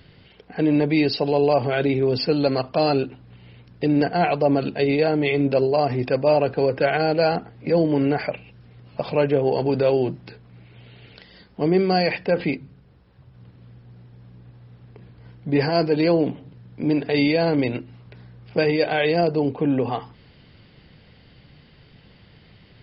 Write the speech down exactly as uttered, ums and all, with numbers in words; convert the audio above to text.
عن النبي صلى الله عليه وسلم قال: إن أعظم الأيام عند الله تبارك وتعالى يوم النحر، أخرجه أبو داود. ومما يحتفي بهذا اليوم من أيام فهي أعياد كلها،